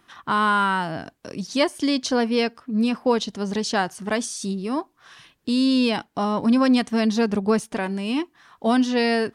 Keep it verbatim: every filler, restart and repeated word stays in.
А если человек не хочет возвращаться в Россию, и э, у него нет вэ эн жэ другой страны, он же